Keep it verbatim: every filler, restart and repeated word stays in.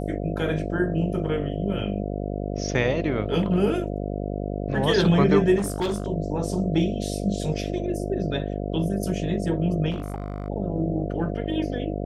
fica com cara de pergunta pra mim, mano. Sério? Aham. Uhum. Porque Nossa, a maioria eu... deles, quase todos lá, são bem... São chineses mesmo, né? Todos eles são chineses e alguns nem falam o português, hein?